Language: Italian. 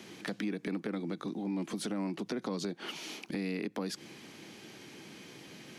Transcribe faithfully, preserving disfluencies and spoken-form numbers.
capire piano piano come, come funzionavano tutte le cose e, e poi